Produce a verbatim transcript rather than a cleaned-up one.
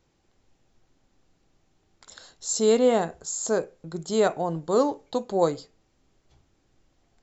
серия с где он был тупой